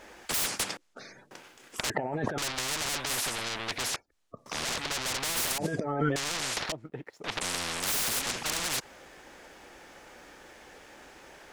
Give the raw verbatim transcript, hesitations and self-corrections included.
كمان تمنيين عندي سبعين لكس كمان تمنيين عندي